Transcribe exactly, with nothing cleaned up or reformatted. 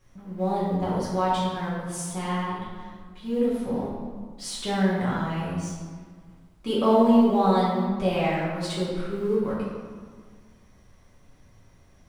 one that was watching her with sad, beautiful, stern eyes. The only one there was to approve or